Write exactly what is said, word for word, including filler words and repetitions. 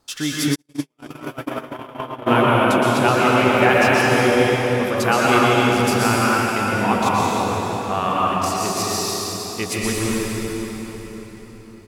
Street two, I want to retaliate. That's his way of retaliating. It's not in the box. Uh, it's, it's, it's with